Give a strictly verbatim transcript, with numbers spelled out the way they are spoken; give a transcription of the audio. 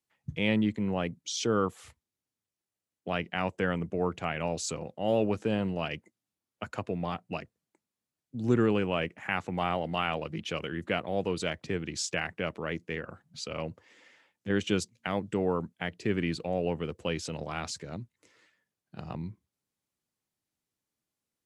and you can like surf like out there on the Borg Tide also, all within like a couple mi- like literally like half a mile, a mile of each other. You've got all those activities stacked up right there. So there's just outdoor activities all over the place in Alaska. Um,